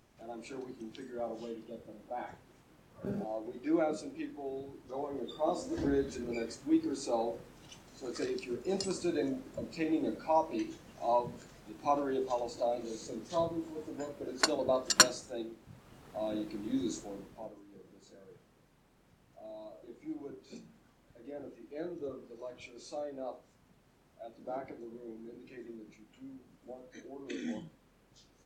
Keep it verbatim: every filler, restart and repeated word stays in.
and I'm sure we can figure out a way to get them back. Uh, we do have some people going across the bridge in the next week or so. So I'd say if you're interested in obtaining a copy of the Pottery of Palestine, there's some problems with the book, but it's still about the best thing uh, you can use for the pottery of this area. Uh, if you would, again, at the end of the lecture, sign up at the back of the room indicating that you do want to order a book.